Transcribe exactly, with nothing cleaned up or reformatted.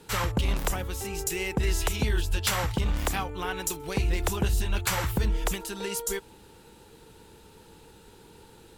Talking, privacy's dead, this here's the chalking, outlining the way they put us in a coffin, mentally, spirit.